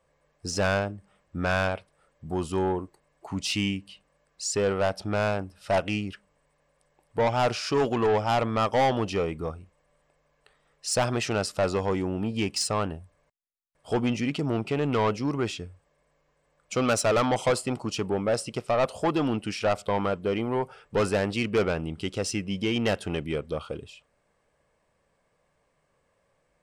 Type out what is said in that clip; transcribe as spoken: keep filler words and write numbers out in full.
زن، مرد، بزرگ، کوچیک، ثروتمند، فقیر، با هر شغل و هر مقام و جایگاهی. سهمشون از فضاهای عمومی یکسانه. خب اینجوری که ممکنه ناجور بشه، چون مثلا ما خواستیم کوچه بنبستی که فقط خودمون توش رفت آمد داریم رو با زنجیر ببندیم که کسی دیگه ای نتونه بیاد داخلش.